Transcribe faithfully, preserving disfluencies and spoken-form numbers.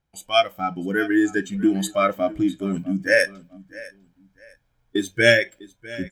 Spotify, but whatever it is that you do on Spotify, please go and do that. It's back. It's back.